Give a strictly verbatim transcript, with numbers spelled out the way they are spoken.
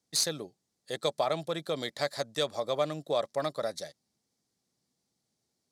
ମିସେଲୁ ଏକ ପାରମ୍ପରିକ ମିଠା ଖାଦ୍ୟ ଭଗବାନଙ୍କୁ ଅର୍ପଣ କରାଯାଏ।